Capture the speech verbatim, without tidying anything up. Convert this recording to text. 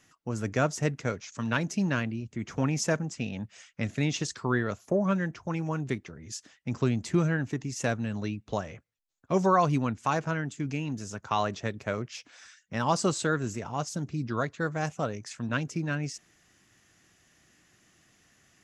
was the Govs head coach from nineteen ninety through twenty seventeen and finished his career with four hundred twenty-one victories, including two hundred fifty-seven in league play. Overall, he won five hundred two games as a college head coach and also served as the Austin Peay Director of Athletics from nineteen ninety-six